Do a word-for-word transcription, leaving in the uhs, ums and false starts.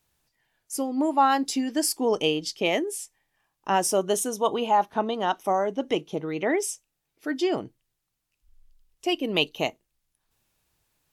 So we'll move on to the school-age kids. Uh, so this is what we have coming up for the big kid readers for June. Take and Make Kit.